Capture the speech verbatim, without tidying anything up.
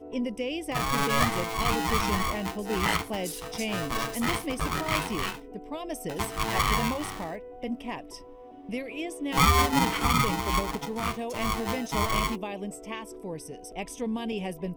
In the days after Danzig, politicians and police pledged change. And this may surprise you. The promises have, for the most part, been kept. There is now permanent funding for both the Toronto and provincial anti-violence task forces. Extra money has been